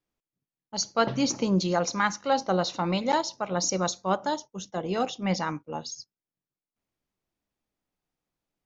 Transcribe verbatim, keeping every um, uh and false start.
Es pot distingir els mascles de les femelles per les seves potes posteriors més amples.